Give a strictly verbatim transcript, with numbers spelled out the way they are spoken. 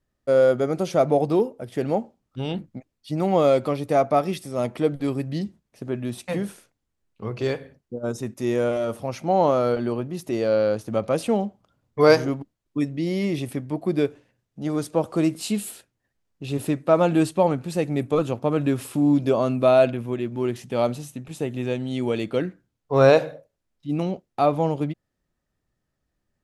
Euh, bah, maintenant, je suis à Bordeaux actuellement. Hmm. Mais sinon, euh, quand j'étais à Paris, j'étais dans un club de rugby qui s'appelle le SCUF. Ok. Euh, c'était euh, franchement, euh, le rugby, c'était euh, c'était ma passion, hein. J'ai joué Ouais. beaucoup au rugby, j'ai fait beaucoup de niveau sport collectif. J'ai fait pas mal de sport, mais plus avec mes potes, genre pas mal de foot, de handball, de volleyball, et cetera. Mais ça, c'était plus avec les amis ou à l'école. Ouais. Sinon, avant le rugby,